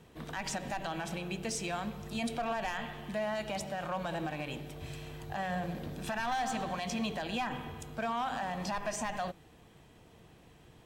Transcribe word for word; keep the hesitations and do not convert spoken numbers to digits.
Ha acceptat la nostra invitació i ens parlarà d'aquesta Roma de Margarit. Eh, farà la seva ponència en italià, però ens ha passat el